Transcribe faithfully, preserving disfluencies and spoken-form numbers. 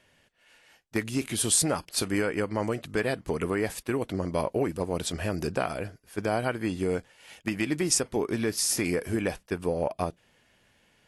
Det gick ju så snabbt så vi, jag, man var inte beredd på det. Det var ju efteråt man bara, oj, vad var det som hände där? För där hade vi ju, vi ville visa på, eller se hur lätt det var att